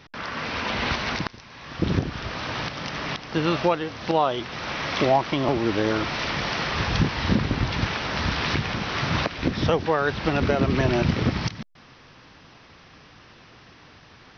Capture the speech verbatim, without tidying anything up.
This is what it's like walking over there. So far it's been about a minute.